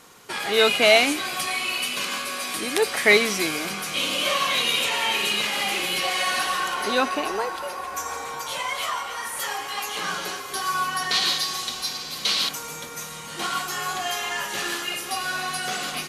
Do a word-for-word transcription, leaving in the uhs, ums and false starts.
Are you okay? You look crazy. Are you okay, Mikey?